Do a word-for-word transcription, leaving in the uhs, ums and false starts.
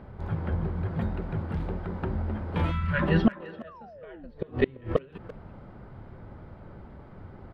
A mesma, mesmo essas cartas que eu tenho, por exemplo.